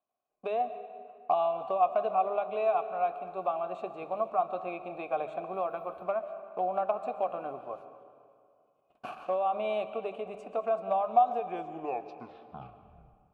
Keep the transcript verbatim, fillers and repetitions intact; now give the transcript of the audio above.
তো আপনাদের ভালো লাগলে আপনারা কিন্তু বাংলাদেশের যে কোনো প্রান্ত থেকে কিন্তু এই কালেকশনগুলো অর্ডার করতে পারেন। তো ওনাটা হচ্ছে কটনের উপর। তো আমি একটু দেখিয়ে দিচ্ছি। তো ফ্রেন্ডস নর্মাল যে ড্রেসগুলো আছে